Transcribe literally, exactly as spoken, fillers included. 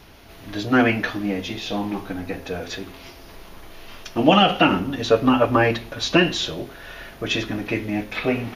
There's no ink on the edges, so I'm not going to get dirty. And what I've done is I've, I've made a stencil which is going to give me a clean